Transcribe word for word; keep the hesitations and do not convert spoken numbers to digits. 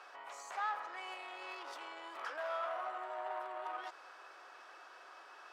Softly you close.